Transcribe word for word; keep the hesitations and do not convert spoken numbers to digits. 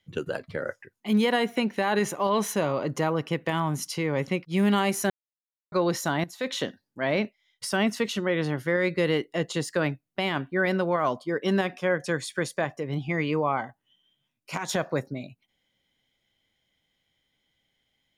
to that character. And yet I think that is also a delicate balance too. I think you and I struggle with science fiction, right? Science fiction writers are very good at, at just going, bam, you're in the world. You're in that character's perspective, and here you are. Catch up with me.